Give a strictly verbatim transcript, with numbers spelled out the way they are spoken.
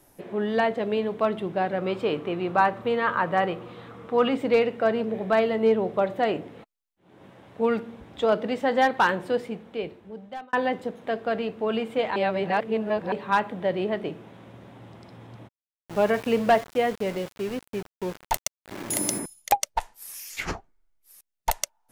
ખુલ્લા જમીન ઉપર જુગાર રમે છે તેવી બાતમીના આધારે પોલીસ રેડ કરી મોબાઈલ અને રોકડ સહિત કુલ ચોત્રીસ હજાર પાંચસો સિત્તેર મુદ્દામાલ જપ્ત કરી પોલીસે હાથ ધરી હતી। ભરત લીંબાચિયા, જેડેશ ટીવી, સિદ્ધપુર।